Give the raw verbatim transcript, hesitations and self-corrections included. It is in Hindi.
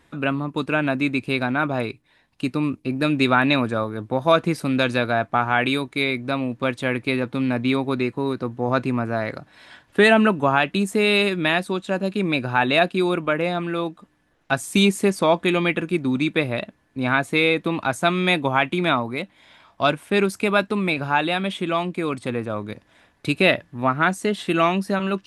ब्रह्मपुत्रा नदी दिखेगा ना भाई, कि तुम एकदम दीवाने हो जाओगे। बहुत ही सुंदर जगह है, पहाड़ियों के एकदम ऊपर चढ़ के जब तुम नदियों को देखोगे तो बहुत ही मज़ा आएगा। फिर हम लोग गुवाहाटी से, मैं सोच रहा था कि मेघालय की ओर बढ़े हम लोग। अस्सी से सौ किलोमीटर की दूरी पे है यहाँ से। तुम असम में गुवाहाटी में आओगे और फिर उसके बाद तुम मेघालय में शिलोंग की ओर चले जाओगे। ठीक है, वहाँ से शिलोंग से हम लोग